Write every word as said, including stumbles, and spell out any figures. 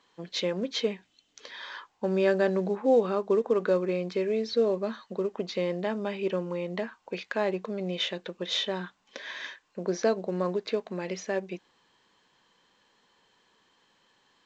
mukyemukye. Omuyaga niguhuha gurikuruga burengye rw'eizooba gurikugyenda mayiro mwenda kuhika ahari ikumi n'ishatu buri shaaha. Niguza kuguma gutyo kumara esaabiti.